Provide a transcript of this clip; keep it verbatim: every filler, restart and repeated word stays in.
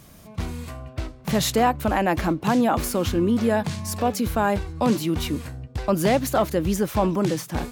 Verstärkt von einer Kampagne auf Social Media, Spotify und YouTube. Und selbst auf der Wiese vorm Bundestag.